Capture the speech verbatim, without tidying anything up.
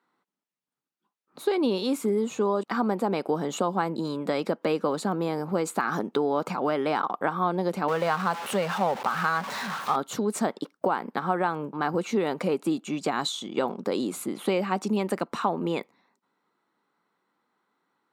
所以你的意思是说，他们在美国很受欢迎的一个 bagel 上面会撒很多调味料，然后那个调味料它最后把它呃出成一罐，然后让买回去的人可以自己居家使用的意思。所以他今天这个泡面